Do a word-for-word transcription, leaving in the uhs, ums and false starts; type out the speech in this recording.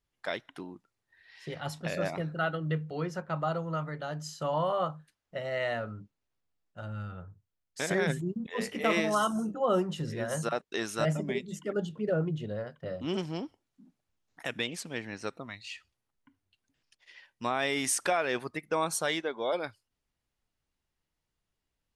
cai tudo. Sim, as pessoas que É, entraram depois acabaram, na verdade, só é, ah, é, servindo os que é, estavam lá ex- muito antes, né? exa- Parece aquele exatamente. esquema de pirâmide, né? Até. Uhum, é bem isso mesmo, exatamente. Mas, cara, eu vou ter que dar uma saída agora.